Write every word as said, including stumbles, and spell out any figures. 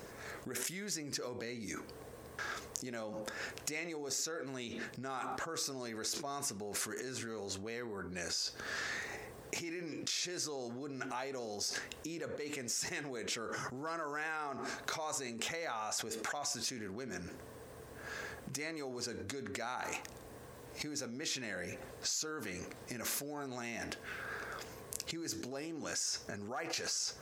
refusing to obey you. You know, Daniel was certainly not personally responsible for Israel's waywardness. He didn't chisel wooden idols, eat a bacon sandwich, or run around causing chaos with prostituted women. Daniel was a good guy. He was a missionary serving in a foreign land. He was blameless and righteous,